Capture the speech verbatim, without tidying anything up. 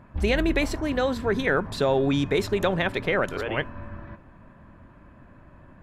The enemy basically knows we're here, so we basically don't have to care at this Ready. point.